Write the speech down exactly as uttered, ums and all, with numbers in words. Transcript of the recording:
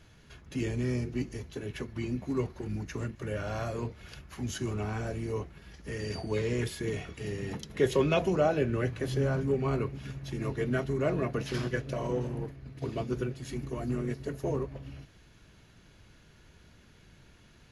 Tiene estrechos vínculos con muchos empleados, funcionarios, eh, jueces, eh, que son naturales, no es que sea algo malo, sino que es natural. Una persona que ha estado por más de treinta y cinco años en este foro,